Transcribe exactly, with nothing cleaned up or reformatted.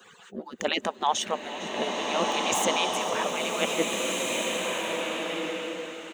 وتلاتة من عشرة مليار جنيه السنة دي، وحوالي واحد